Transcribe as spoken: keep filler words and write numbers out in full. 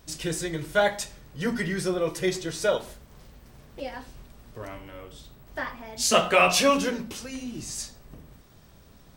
kissing. In fact, you could use a little taste yourself. Yeah. Brown nose. Fat head. Suck up. Children, please.